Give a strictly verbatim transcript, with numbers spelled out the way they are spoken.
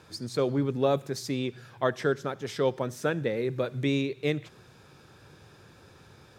And so we would love to see our church not just show up on Sunday, but be in